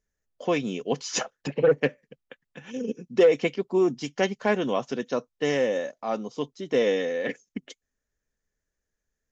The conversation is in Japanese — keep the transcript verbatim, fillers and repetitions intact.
恋に落ちちゃって、で、結局、実家に帰るの忘れちゃって、あの、そっちで、